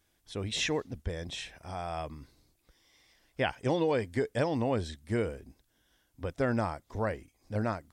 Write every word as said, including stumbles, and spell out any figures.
So he's short in the bench. Um, yeah, Illinois good. Illinois is good, but they're not great. They're not